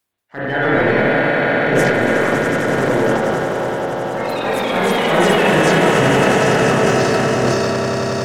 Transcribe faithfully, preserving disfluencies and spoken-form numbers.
had never been